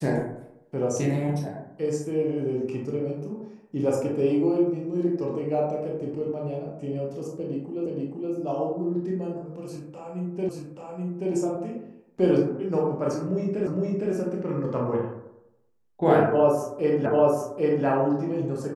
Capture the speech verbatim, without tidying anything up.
Pero así, Tiene mucha. este de- del quinto elemento. Y las que te digo, el mismo director de Gattaca, El tiempo del mañana, tiene otras películas. La última no me pareció tan interesante, pero es- no, me pareció muy, interes- muy interesante, pero no tan buena. Como ¿Cuál? todas, en la, todas en la última y no sé